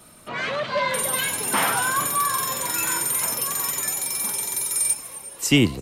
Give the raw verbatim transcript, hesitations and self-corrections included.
Ціль.